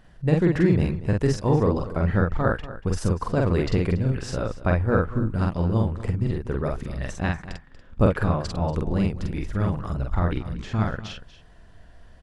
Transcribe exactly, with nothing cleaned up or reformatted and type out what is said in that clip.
never dreaming that this overlook on her part was so cleverly taken notice of by her who not alone committed the ruffianous act, but caused all the blame to be thrown on the party in charge.